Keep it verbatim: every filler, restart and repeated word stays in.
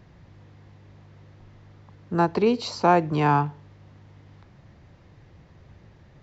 на три часа дня